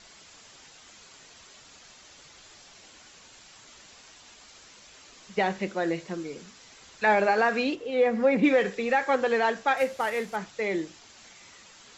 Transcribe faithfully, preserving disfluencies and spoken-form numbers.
Ya sé cuál es también. La verdad la vi y es muy divertida cuando le da el, pa- el pa- el pastel.